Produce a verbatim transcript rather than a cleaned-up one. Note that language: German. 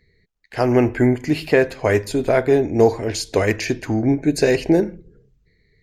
Kann man Pünktlichkeit heutzutage noch als deutsche Tugend bezeichnen?